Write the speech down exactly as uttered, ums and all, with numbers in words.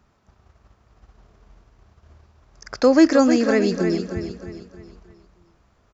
кто выиграл на евровидении